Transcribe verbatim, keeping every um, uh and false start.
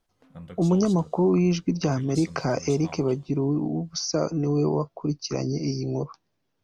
Umunyamakuru w'Ijwi ry'Amerika Eric Bagiruwubusa niwe wakurikiranye iyi nkuru.